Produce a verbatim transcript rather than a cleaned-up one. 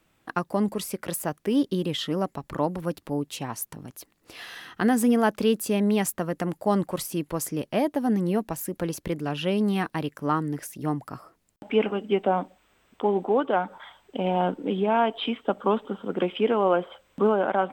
о конкурсе красоты и решила попробовать поучаствовать. Она заняла третье место в этом конкурсе, и после этого на нее посыпались предложения о рекламных съемках. Первые где-то полгода э, я чисто просто сфотографировалась. Было раз,